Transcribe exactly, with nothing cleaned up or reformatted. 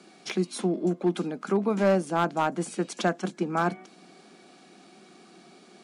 Šlicu u kulturne krugove za dvadeset četvrti mart